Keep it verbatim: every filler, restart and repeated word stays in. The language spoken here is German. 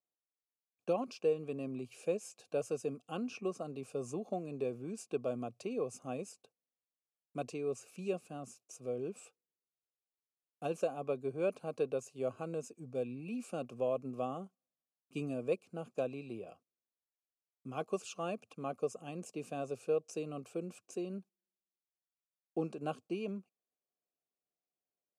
Dort stellen wir nämlich fest, dass es im Anschluss an die Versuchung in der Wüste bei Matthäus heißt, Matthäus vier, Vers zwölf, als er aber gehört hatte, dass Johannes überliefert worden war, ging er weg nach Galiläa. Markus schreibt, Markus eins, die Verse vierzehn und fünfzehn, und nachdem